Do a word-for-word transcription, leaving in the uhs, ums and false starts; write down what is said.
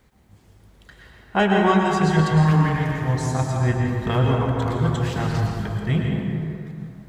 Hi everyone, this is your tarot reading for Saturday the third of October two thousand fifteen.